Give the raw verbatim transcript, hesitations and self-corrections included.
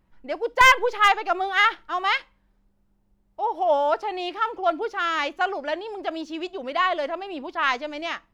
เดี๋ยวกูจ้างผู้ชายไปกับมึงอะเอาไหมโอ้โหชะนีข้ามครวญผู้ชายสรุปแล้วนี่มึงจะมีชีวิตอยู่ไม่ได้เลยถ้าไม่มีผู้ชายใช่ไหมเนี่ย